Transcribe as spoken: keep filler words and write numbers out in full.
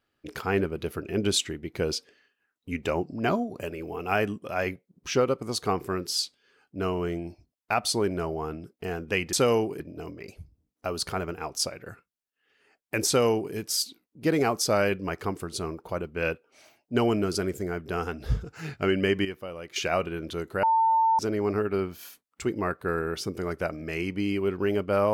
kind of a different industry because you don't know anyone. I I showed up at this conference knowing absolutely no one, and they did so didn't know me. I was kind of an outsider. And so it's getting outside my comfort zone quite a bit. No one knows anything I've done. I mean, maybe if I like shouted into a crowd, has anyone heard of Tweetmarker or something like that? Maybe it would ring a bell.